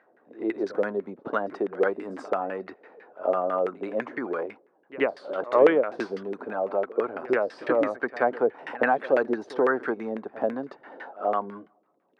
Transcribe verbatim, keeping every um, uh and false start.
it is going to be planted right inside uh, the entryway. Yes. Uh, to, oh, yes. To the new Canal Dock Boathouse. Yes. It should uh, be spectacular. And actually, I did a story for The Independent um,